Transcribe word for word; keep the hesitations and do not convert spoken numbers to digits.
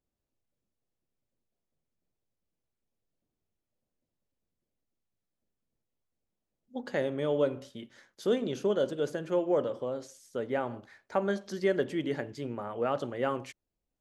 OK，没有问题。所以你说的这个 Central World 和 Siam，他们之间的距离很近吗？我要怎么样去？